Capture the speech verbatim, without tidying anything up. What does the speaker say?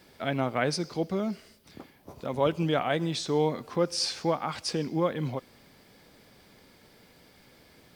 einer Reisegruppe. Da wollten wir eigentlich so kurz vor achtzehn Uhr im Hotel